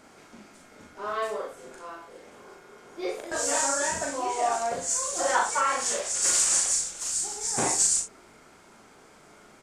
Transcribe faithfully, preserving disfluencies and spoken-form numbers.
I want some coffee. This is never wrapping about five minutes.